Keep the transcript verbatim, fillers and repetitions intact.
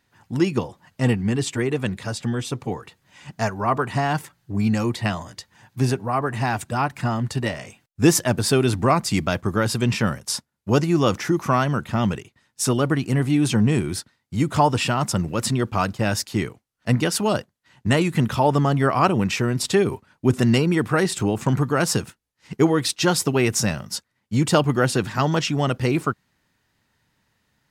legal, and administrative and customer support. At Robert Half, we know talent. Visit robert half dot com today. This episode is brought to you by Progressive Insurance. Whether you love true crime or comedy, celebrity interviews or news, you call the shots on what's in your podcast queue. And guess what? Now you can call them on your auto insurance too with the Name Your Price tool from Progressive. It works just the way it sounds. You tell Progressive how much you want to pay for.